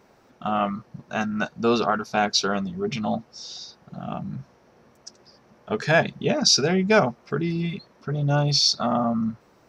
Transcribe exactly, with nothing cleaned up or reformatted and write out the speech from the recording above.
um, and th those artifacts are in the original. Um, okay, yeah, so there you go. Pretty, pretty nice. Um,